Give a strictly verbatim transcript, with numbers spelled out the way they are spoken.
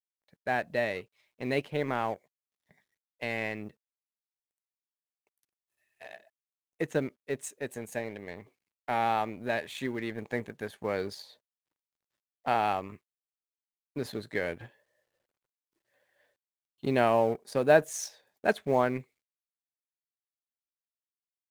that day, and they came out, and it's a it's it's insane to me um, that she would even think that this was um this was good. You know, so that's that's one.